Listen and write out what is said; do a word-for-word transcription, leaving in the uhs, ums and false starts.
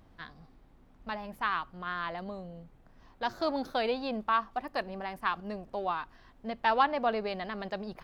แมลงสาบมาแล้วมึงแล้วคือมึงเคยได้ยินปะว่าถ้าเกิดมีแมลงสาบหนึ่งตัวในแปลว่าในบริเวณนั้นน่ะมันจะมีอีก